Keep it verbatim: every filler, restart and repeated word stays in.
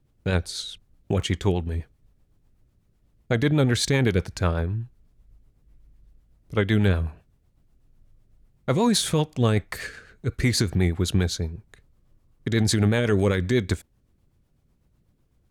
That's what she told me. I didn't understand it at the time, but I do now. I've always felt like a piece of me was missing. It didn't seem to matter what I did to